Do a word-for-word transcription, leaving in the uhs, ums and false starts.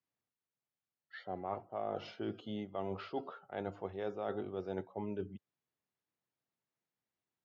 Shamarpa Chökyi Wangchuk eine Vorhersage über seine kommende